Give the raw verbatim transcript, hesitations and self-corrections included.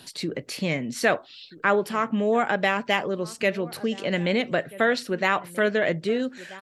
to attend. So I will talk more about that little schedule tweak in a minute, but first, without further ado,